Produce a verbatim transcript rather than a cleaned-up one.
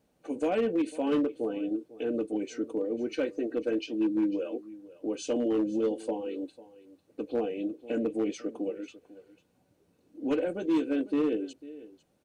provided we find the plane and the voice recorder, which I think eventually we will, or someone will find the plane and the voice recorders, whatever the event is,